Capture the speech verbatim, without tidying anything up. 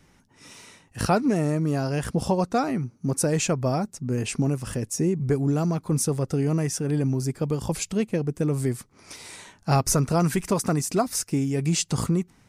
אחד מהם יערך מחרתיים, מוצאי שבת, בשמונה וחצי, באולם הקונסרבטוריון הישראלי למוזיקה ברחוב שטריקר בתל אביב. הפסנתרן ויקטור סטניסלבסקי יגיש תוכנית